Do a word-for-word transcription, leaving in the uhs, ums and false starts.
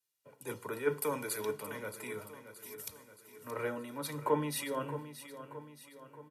del proyecto donde se votó negativa. Nos reunimos en comisión